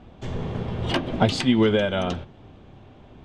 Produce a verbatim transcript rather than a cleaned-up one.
I see where that uh